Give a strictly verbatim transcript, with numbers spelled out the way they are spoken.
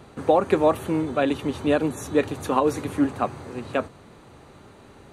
Bord geworfen, weil ich mich nirgends wirklich zu Hause gefühlt habe. Also ich habe